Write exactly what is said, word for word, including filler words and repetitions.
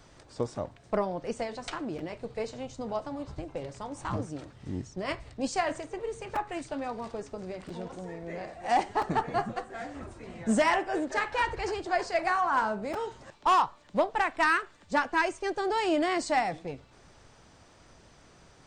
Só sal. Pronto, isso aí eu já sabia, né? Que o peixe a gente não bota muito tempero, é só um salzinho. Isso. Né? Michele, você sempre, sempre aprende também alguma coisa quando vem aqui junto comigo, né? É. Zero cozinha. Tinha quieto que a gente vai chegar lá, viu? Ó, vamos pra cá. Já tá esquentando aí, né, chefe?